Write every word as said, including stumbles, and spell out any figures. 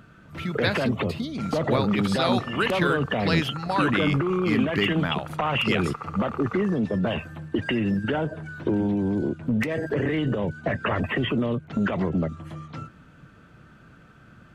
pubescent teens? Well, if so, Richard plays Marty in Big Mouth. Partially, yes. But it isn't the best. It is just to get rid of a transitional government.